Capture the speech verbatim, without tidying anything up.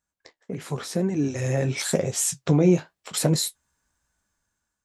الفرسان ال الخ الستمِيّة فرسان الس